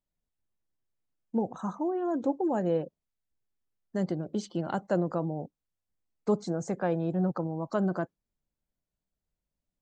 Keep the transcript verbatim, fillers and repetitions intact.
もう母親はどこまで、なんていうの、意識があったのかも、どっちの世界にいるのかもわかんなかっ